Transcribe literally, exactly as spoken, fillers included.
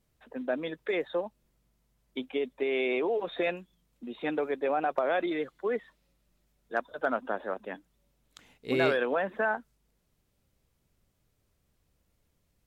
setenta mil pesos y que te usen diciendo que te van a pagar y después la plata no está, Sebastián. Una eh... vergüenza.